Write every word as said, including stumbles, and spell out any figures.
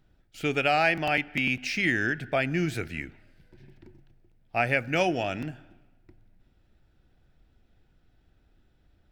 so that I might be cheered by news of you. I have no one